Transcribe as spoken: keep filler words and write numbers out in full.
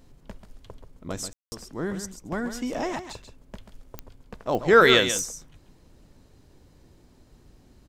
Am I supposed... Where's... Where's he at? Oh, here he is!